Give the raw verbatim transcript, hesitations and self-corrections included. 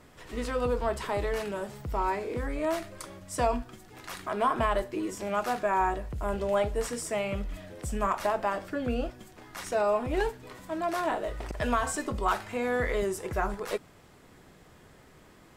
These are a little bit more tighter in the thigh area, so I'm not mad at these. They're not that bad. Um, the length is the same. It's not that bad for me, so yeah, I'm not mad at it. And lastly, the black pair is exactly what it